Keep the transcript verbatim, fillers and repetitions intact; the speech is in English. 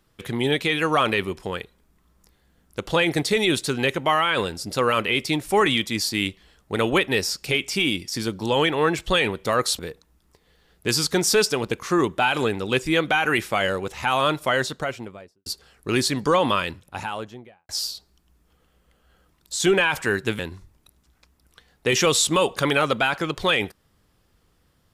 communicated a rendezvous point. The plane continues to the Nicobar Islands until around eighteen forty U T C, when a witness, K T, sees a glowing orange plane with dark smoke. This is consistent with the crew battling the lithium battery fire with halon fire suppression devices, releasing bromine, a halogen gas. Soon after the event, they show smoke coming out of the back of the plane.